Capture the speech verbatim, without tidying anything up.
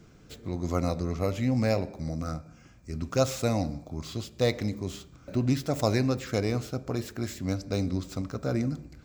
pelo governador Jorginho Melo, como na educação, cursos técnicos. Tudo isso está fazendo a diferença para esse crescimento da indústria de Santa Catarina.